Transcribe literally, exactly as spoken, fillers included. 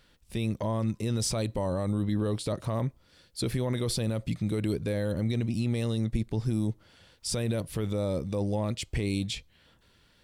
thing on in the sidebar on ruby rogues dot com. So if you want to go sign up, you can go do it there. I'm going to be emailing the people who signed up for the, the launch page